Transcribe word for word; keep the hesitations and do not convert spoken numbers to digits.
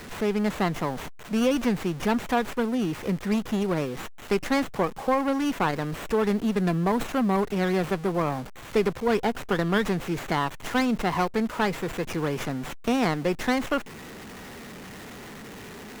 saving essentials. The agency jumpstarts relief in three key ways. They transport core relief items stored in even the most remote areas of the world. They deploy expert emergency staff trained to help in crisis situations. And they transfer